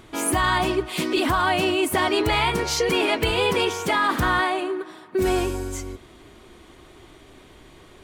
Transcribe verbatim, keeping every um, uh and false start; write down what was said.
Sei die Häuser, die Menschen, hier bin ich daheim mit